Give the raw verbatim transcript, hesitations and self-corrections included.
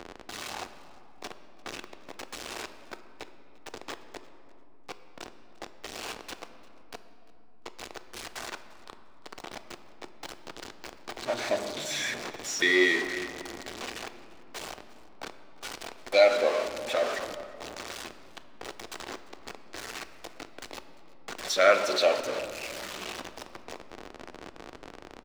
Sì. Certo, certo. Certo, certo.